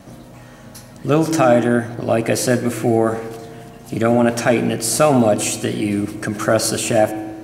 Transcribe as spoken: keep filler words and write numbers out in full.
A little tighter, like I said before, you don't want to tighten it so much that you compress the shaft